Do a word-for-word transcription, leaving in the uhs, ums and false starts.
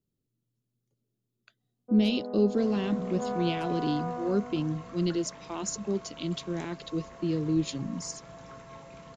May overlap with reality warping when it is possible to interact with the illusions.